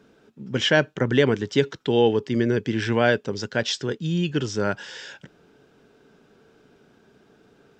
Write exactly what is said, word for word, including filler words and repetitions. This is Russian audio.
большая проблема для тех, кто вот именно переживает там за качество игр, за